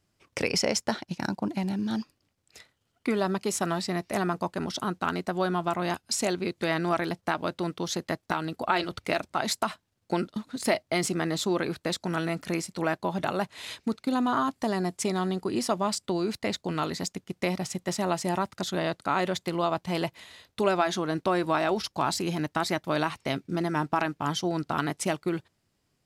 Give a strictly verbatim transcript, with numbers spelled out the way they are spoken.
kriiseistä ikään kuin enemmän. Kyllä, mäkin sanoisin, että elämänkokemus antaa niitä voimavaroja selviytyä ja nuorille tämä voi tuntua sitten, että tämä on niin kuin ainutkertaista, kun se ensimmäinen suuri yhteiskunnallinen kriisi tulee kohdalle. Mutta kyllä mä ajattelen, että siinä on niin kuin iso vastuu yhteiskunnallisestikin tehdä sitten sellaisia ratkaisuja, jotka aidosti luovat heille tulevaisuuden toivoa ja uskoa siihen, että asiat voi lähteä menemään parempaan suuntaan. Että siellä kyllä